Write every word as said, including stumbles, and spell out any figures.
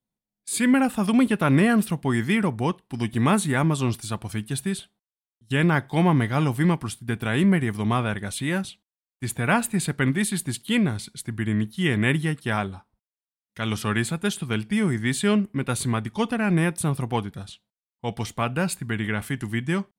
Σήμερα θα δούμε για τα νέα ανθρωποειδή ρομπότ που δοκιμάζει η Amazon στις αποθήκες της, για ένα ακόμα μεγάλο βήμα προς την τετραήμερη εβδομάδα εργασίας, τις τεράστιες επενδύσεις της Κίνας στην πυρηνική ενέργεια και άλλα. Καλώς ορίσατε στο δελτίο ειδήσεων με τα σημαντικότερα νέα της ανθρωπότητας. Όπως πάντα, στην περιγραφή του βίντεο